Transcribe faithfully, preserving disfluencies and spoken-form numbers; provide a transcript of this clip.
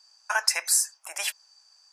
Tipps, die dich